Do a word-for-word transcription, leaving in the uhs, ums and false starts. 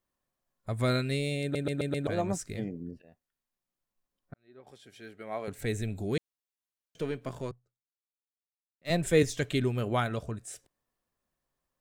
אבל אני לא מסכים. אני לא חושב שיש במארוול פייזים גרועים, טובים פחות. אין פייז שאתה כאילו אומר, וואי, אני לא יכול לצפות.